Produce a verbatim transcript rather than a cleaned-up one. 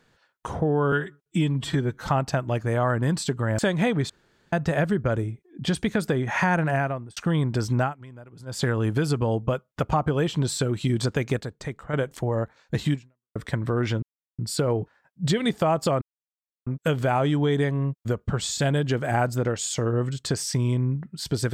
core into the content like they are in Instagram, saying, hey, we ad to everybody. Just because they had an ad on the screen does not mean that it was necessarily visible, but the population is so huge that they get to take credit for a huge number of conversions. And so do you have any thoughts on evaluating the percentage of ads that are served to seen specifically